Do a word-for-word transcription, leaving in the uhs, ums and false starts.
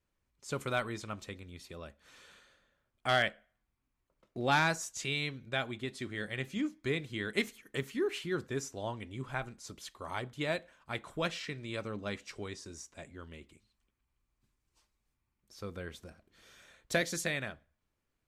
So for that reason, I'm taking U C L A. All right. Last team that we get to here. And if you've been here, if you're, if you're here this long and you haven't subscribed yet, I question the other life choices that you're making. So there's that. Texas A and M.